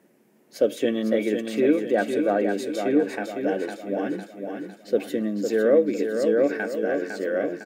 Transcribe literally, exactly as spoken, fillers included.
Substituting in negative two, the absolute value is two, half of that is one. Substituting in zero, we get zero, half of that is zero.